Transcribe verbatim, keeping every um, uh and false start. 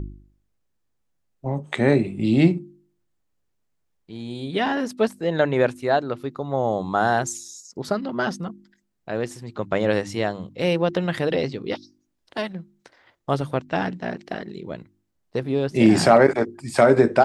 Ok, y Y ya después en la universidad lo fui como más, usando más, ¿no? A veces mis compañeros decían, hey, voy a traer un ajedrez. Yo, ya, tráelo. Vamos a jugar tal, tal, tal. Y bueno, te yo decía, y ah, sabes, y sabes de